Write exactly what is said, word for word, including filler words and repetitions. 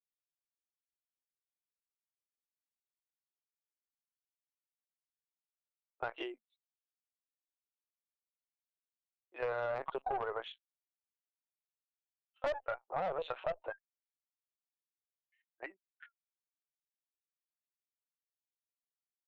أكيد. يا هيكتور كوبر يا باشا. فتة اه يا باشا فتة. أيوة.